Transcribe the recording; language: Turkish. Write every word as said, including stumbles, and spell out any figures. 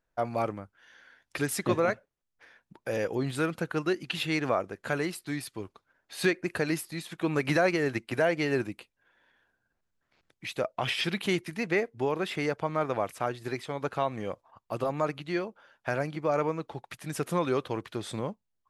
Sen var mı? Klasik olarak e, oyuncuların takıldığı iki şehir vardı. Calais, Duisburg. Sürekli Calais, Duisburg yolunda gider gelirdik, gider gelirdik. İşte aşırı keyifliydi ve bu arada şey yapanlar da var. Sadece direksiyona da kalmıyor. Adamlar gidiyor, herhangi bir arabanın kokpitini satın alıyor, torpidosunu.